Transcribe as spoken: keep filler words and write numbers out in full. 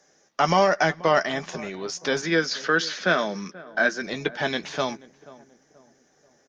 Amar Akbar Anthony was Dezia's first film as an independent film producer.